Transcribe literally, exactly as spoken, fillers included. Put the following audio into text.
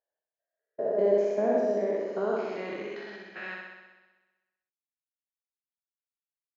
Its center is located in